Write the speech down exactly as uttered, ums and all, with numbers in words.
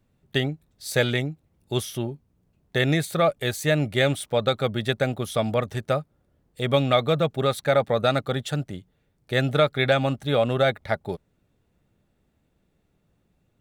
ଟିଂ, selling, wushu, ଟେନିସ୍‌ର Asian games ପଦକ ବିଜେତାଙ୍କୁ ସମ୍ବର୍ଦ୍ଧିତ ଏବଂ ନଗଦ ପୁରସ୍କାର ପ୍ରଦାନ କରିଛନ୍ତି କେନ୍ଦ୍ର କ୍ରୀଡ଼ାମନ୍ତ୍ରୀ ଅନୁରାଗ୍ ଠାକୁର୍ ।